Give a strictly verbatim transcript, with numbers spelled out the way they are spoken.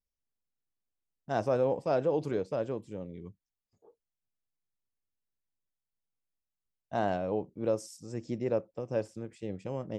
Ha, sadece o- sadece oturuyor. Sadece oturuyor onun gibi. Ha, o biraz zeki değil, hatta tersine bir şeymiş ama neyse.